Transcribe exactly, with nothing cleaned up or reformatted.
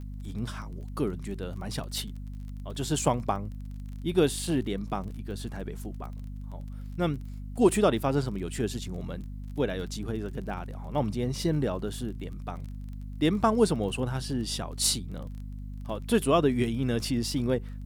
银行，我个人觉得蛮小气的哦，就是双邦，一个是联邦，一个是台北富邦。好，那过去到底发生什么有趣的事情，我们未来有机会再跟大家聊。那我们今天先聊的是联邦。联邦为什么我说它是小气呢？好，最主要的原因呢，其实是因为